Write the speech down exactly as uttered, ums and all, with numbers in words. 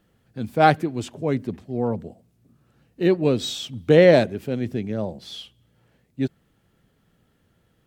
In fact, it was quite deplorable. It was bad, if anything else.